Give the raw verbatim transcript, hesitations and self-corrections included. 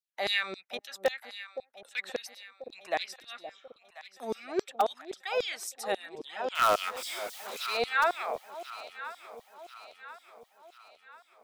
ähm, Petersberg, ähm, Volksfest in Gleisdorf und auch Dresden. Ja. Genau.